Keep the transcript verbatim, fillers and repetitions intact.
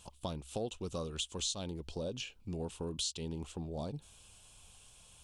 find fault with others for signing a pledge, nor for abstaining from wine.